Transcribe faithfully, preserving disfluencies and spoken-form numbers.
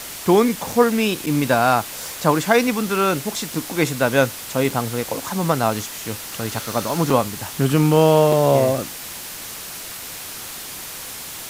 Don't Call Me입니다. 자, 우리 샤이니 분들은 혹시 듣고 계신다면 저희 방송에 꼭 한 번만 나와주십시오. 저희 작가가 너무 좋아합니다. 요즘 뭐 예.